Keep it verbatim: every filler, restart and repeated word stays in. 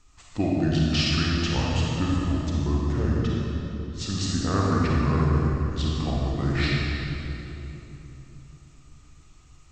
thought these extreme types are difficult to locate, since the average American is a combination.